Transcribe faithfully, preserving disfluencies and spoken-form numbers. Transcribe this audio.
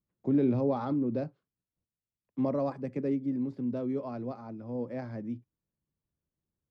كل اللي هو عامله ده مرة واحدة كده يجي الموسم ده ويقع الوقعة اللي هو وقعها دي.